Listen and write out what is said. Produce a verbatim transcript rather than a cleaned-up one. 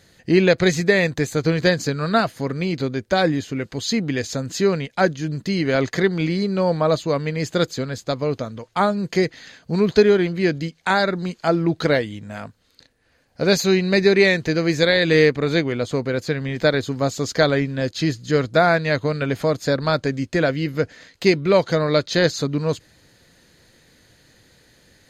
Il presidente statunitense non ha fornito dettagli sulle possibili sanzioni aggiuntive al Cremlino, ma la sua amministrazione sta valutando anche un ulteriore invio di armi all'Ucraina. Adesso in Medio Oriente, dove Israele prosegue la sua operazione militare su vasta scala in Cisgiordania con le forze armate di Tel Aviv che bloccano l'accesso ad uno